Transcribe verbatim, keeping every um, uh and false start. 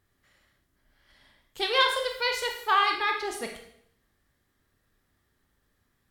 Can we also diversify not just the